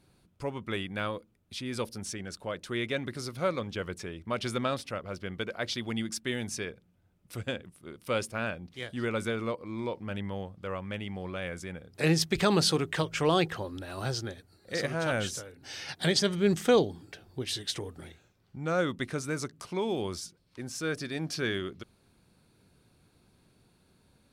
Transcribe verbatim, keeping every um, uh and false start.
probably now she is often seen as quite twee again because of her longevity, much as the Mousetrap has been. But actually, when you experience it firsthand, yes. you realise there are a lot, a lot, many more. There are many more layers in it, and it's become a sort of cultural icon now, hasn't it? It sort has, of touchstone. And it's never been filmed, which is extraordinary. No, because there's a clause inserted into the